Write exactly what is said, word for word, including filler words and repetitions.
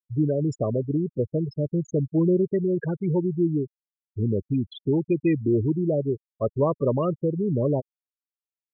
વિનાની સામગ્રી પ્રસંગ સાથે સંપૂર્ણ રીતે મેળ ખાતી હોવી જોઈએ. હું નથી ઈચ્છતો કે તે બેહુદી લાગે અથવા પ્રમાણસરની ન લાગે.